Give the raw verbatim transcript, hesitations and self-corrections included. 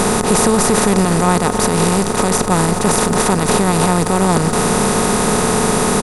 He saw Sir Ferdinand ride up, so he had close by, just for the fun of hearing how he got on.